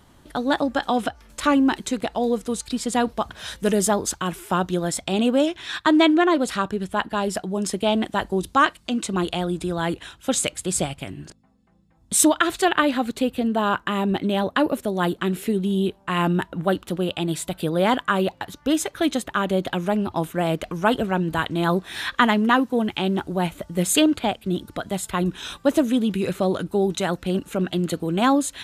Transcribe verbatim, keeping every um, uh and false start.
A little bit of time to get all of those creases out, but the results are fabulous anyway. And then when I was happy with that, guys, once again, that goes back into my L E D light for sixty seconds. So after I have taken that um, nail out of the light and fully um, wiped away any sticky layer, I basically just added a ring of red right around that nail, and I'm now going in with the same technique, but this time with a really beautiful gold gel paint from Indigo Nails.